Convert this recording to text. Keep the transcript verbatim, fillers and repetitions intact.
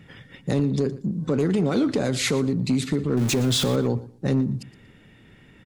And uh, but everything I looked at showed that these people are genocidal. And